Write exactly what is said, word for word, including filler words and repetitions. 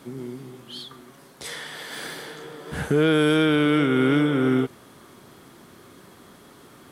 Who